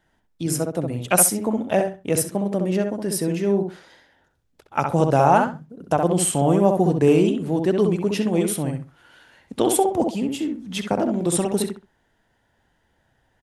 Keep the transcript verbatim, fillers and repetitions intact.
Exatamente. Assim como é, e assim como também já aconteceu de eu acordar, tava no sonho, acordei, voltei a dormir, e continuei o sonho. Então eu sou um pouquinho de, de cada mundo, eu só não consigo.